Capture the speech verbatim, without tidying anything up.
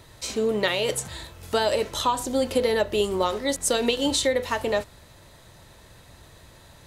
two nights, but it possibly could end up being longer, so I'm making sure to pack enough